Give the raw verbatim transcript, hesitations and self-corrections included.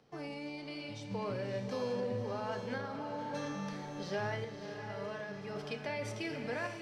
Мы лишь поэту одному жаль воробьев китайских брать.